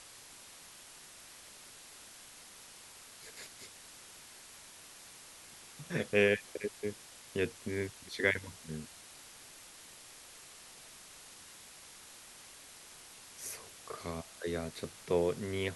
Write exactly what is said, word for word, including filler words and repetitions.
ええ、いや、全然違いますね。そっか。いや、ちょっと日